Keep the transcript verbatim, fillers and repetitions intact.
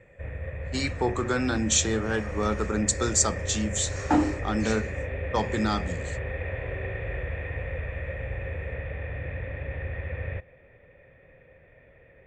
He, Pokagon, and Shavehead were the principal sub-chiefs under Topinabee.